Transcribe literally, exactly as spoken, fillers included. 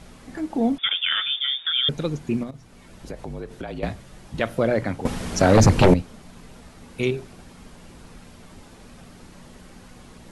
Cancún. Otros destinos, o sea, como de playa, ya fuera de Cancún, ¿sabes? Aquí, güey. Eh,